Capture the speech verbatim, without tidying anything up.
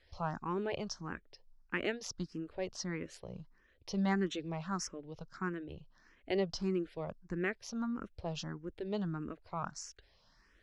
apply all my intellect, I am speaking quite seriously, to managing my household with economy, and obtaining for it the maximum of pleasure with the minimum of cost.